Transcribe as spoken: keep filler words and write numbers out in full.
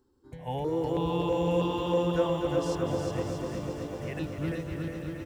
Hold on to something.